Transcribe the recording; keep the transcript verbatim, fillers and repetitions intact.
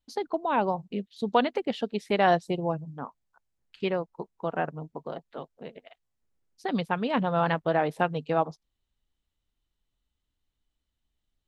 No sé cómo hago. Y suponete que yo quisiera decir, bueno, no, quiero co- correrme un poco de esto. Eh, no sé, mis amigas no me van a poder avisar ni qué vamos.